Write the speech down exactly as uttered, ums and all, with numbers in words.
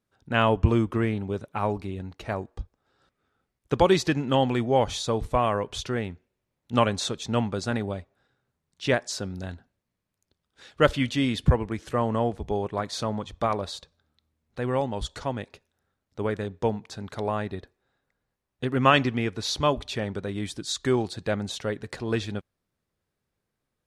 now blue-green with algae and kelp. The bodies didn't normally wash so far upstream. Not in such numbers, anyway. Jetsam, then. Refugees probably thrown overboard like so much ballast. They were almost comic, the way they bumped and collided. It reminded me of the smoke chamber they used at school to demonstrate the collision of